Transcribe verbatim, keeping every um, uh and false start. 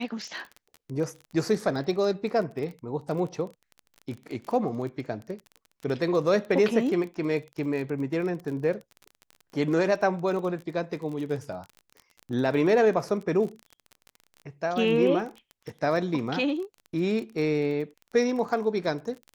Me gusta. Yo, yo soy fanático del picante, me gusta mucho, y, y como muy picante, pero tengo dos experiencias okay. que, me, que, me, que me permitieron entender que no era tan bueno con el picante como yo pensaba. La primera me pasó en Perú. Estaba ¿Qué? en Lima, estaba en Lima, okay. y eh, pedimos algo picante,